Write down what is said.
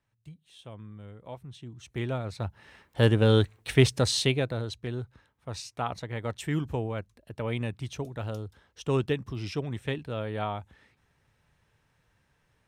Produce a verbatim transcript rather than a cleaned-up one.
som øh, offensiv spiller. Altså, havde det været Kvist og Sikker, der havde spillet fra start, så kan jeg godt tvivle på, at, at der var en af de to, der havde stået den position i feltet, og jeg